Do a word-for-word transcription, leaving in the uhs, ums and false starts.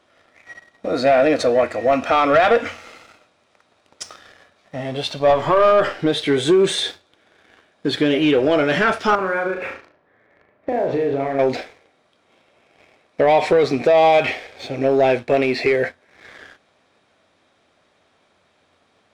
what is that? I think it's a, like a one pound rabbit. And just above her, Mister Zeus is going to eat a one and a half pound rabbit, as is Arnold. They're all frozen thawed, so no live bunnies here.